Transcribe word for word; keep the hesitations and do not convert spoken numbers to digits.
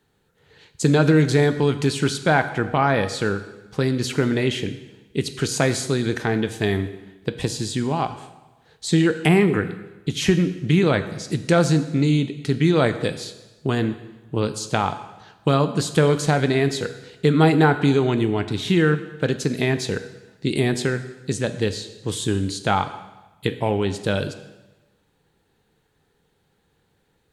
It's another example of disrespect or bias or plain discrimination. It's precisely the kind of thing that pisses you off. So you're angry. It shouldn't be like this. It doesn't need to be like this. When will it stop? Well, the Stoics have an answer. It might not be the one you want to hear, but it's an answer. The answer is that this will soon stop. It always does.